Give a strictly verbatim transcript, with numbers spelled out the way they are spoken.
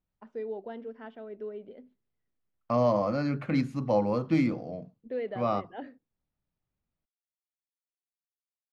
啊，所以我关注他稍微多一点。哦，那就是克里斯保罗的队友对的，对是吧？的。